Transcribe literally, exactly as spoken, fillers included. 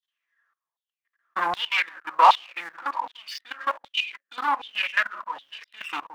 En également une contre-offensive est inenvisageable pour les ex-G O.